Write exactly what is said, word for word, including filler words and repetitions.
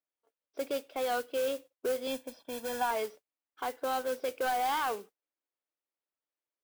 Singing karaoke with new history realized how cool of a singer I am.